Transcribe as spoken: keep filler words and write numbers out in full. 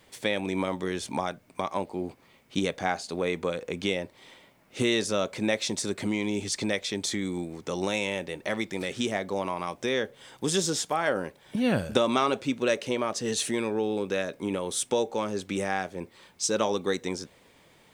family members. My my uncle, he had passed away, but again, his uh, connection to the community, his connection to the land and everything that he had going on out there was just inspiring. Yeah. The amount of people that came out to his funeral that, you know, spoke on his behalf and said all the great things.